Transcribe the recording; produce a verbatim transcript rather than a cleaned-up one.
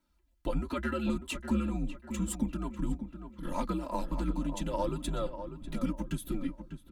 పన్ను కట్టడంలో చిక్కులను చూసుకుంటున్నప్పుడు రాగల ఆపదల గురించిన ఆలోచన దిగులు పుట్టిస్తుంది.